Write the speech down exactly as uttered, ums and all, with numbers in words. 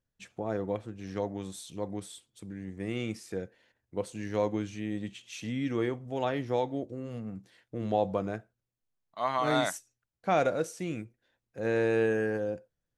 Tipo, ah, eu gosto de jogos, jogos sobrevivência, gosto de jogos de, de tiro, aí eu vou lá e jogo um, um MOBA, né? Aham, é. Mas, cara, assim, é,